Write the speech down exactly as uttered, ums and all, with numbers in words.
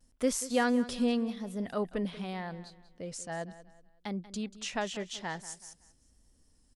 "This young king has an open hand," they said, "and deep treasure chests.